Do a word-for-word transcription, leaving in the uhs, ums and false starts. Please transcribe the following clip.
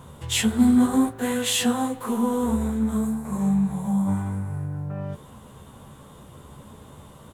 这么悲伤过了。